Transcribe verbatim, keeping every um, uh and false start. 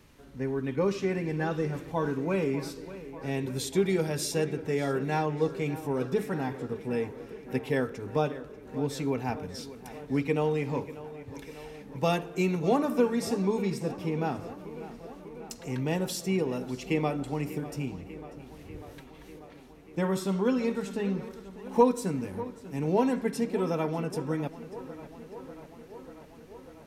They were negotiating and now they have parted ways, and the studio has said that they are now looking for a different actor to play the character, but we'll see what happens. We can only hope. But in one of the recent movies that came out, in Man of Steel, which came out in twenty thirteen, there were some really interesting quotes in there, and one in particular that I wanted to bring up.